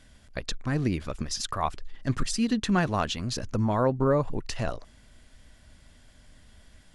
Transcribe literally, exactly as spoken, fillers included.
I took my leave of Missus Croft and proceeded to my lodgings at the Marlborough Hotel.